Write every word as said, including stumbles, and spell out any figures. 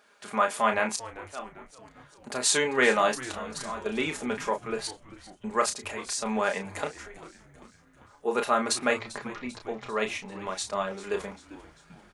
of my financial income, and I soon realised that I must either leave the metropolis and rusticate somewhere in the country, or that I must make a complete alteration in my style of living.